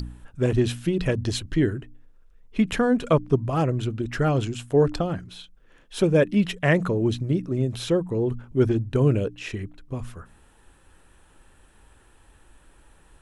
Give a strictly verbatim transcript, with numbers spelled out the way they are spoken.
that his feet had disappeared, he turned up the bottoms of the trousers four times, so that each ankle was neatly encircled with a donut-shaped buffer.